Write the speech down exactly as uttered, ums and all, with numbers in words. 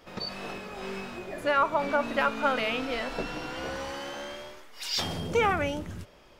这样轰哥比较可怜一点。第二名，